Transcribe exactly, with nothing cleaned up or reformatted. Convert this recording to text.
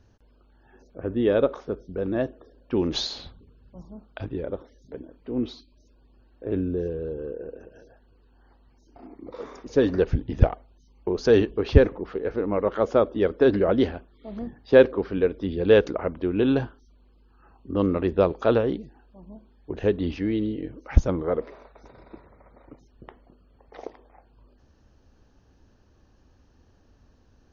هذه رقصة بنات تونس. هذه رقصة بنات تونس سجل في الإذاعة وشاركوا في الرقصات يرتجلوا عليها. شاركوا في الارتجالات العبد لله ضمن رضا القلعي والهادي جويني وحسن الغربي.